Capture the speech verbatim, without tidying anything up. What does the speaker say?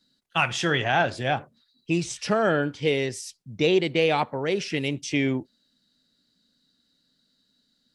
I'm sure he has. Yeah. He's turned his day-to-day operation into